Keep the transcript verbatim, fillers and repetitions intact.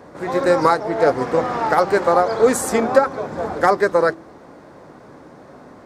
পিটিতে মারপিটা হইতো, কালকে তারা ওই সিনটা কালকে তারা